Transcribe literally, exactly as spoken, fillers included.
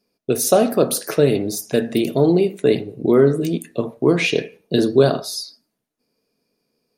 The Cyclops claims that the only thing worthy of worship is wealth.